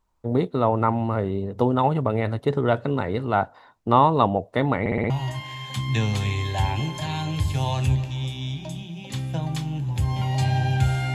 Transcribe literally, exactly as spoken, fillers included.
Không biết lâu năm thì tôi nói cho bà nghe thôi, chứ thực ra cái này là nó là một cái mạng. Đời lang thang tròn ký sông hồ.